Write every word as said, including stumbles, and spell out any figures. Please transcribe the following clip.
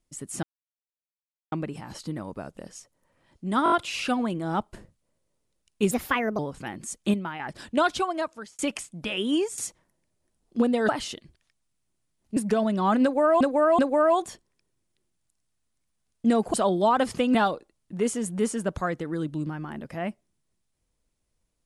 that somebody has to know about this. Not showing up is a fireable offense in my eyes. Not showing up for six days when there's a question is going on in the world, the world, the world. No, a lot of things. Now, this is this is the part that really blew my mind. Okay.